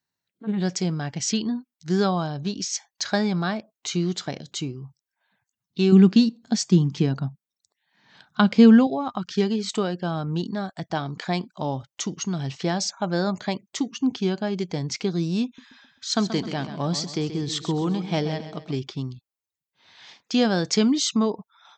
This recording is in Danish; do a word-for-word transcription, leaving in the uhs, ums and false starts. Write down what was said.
Du lytter til magasinet Hvidovre Avis tredje maj tyve treogtyve. Geologi og stenkirker. Arkæologer og kirkehistorikere mener, at der omkring år tusind og halvfjerds har været omkring tusind kirker i det danske rige, som, som dengang, dengang også dækkede Skåne, Halland og Blekinge. De har været temmelig små